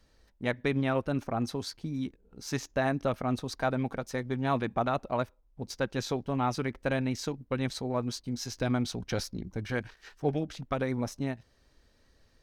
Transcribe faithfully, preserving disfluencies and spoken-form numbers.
jak by měl ten francouzský systém, ta francouzská demokracie, jak by měla vypadat, ale v podstatě jsou to názory, které nejsou úplně v souladu s tím systémem současným. Takže v obou případech vlastně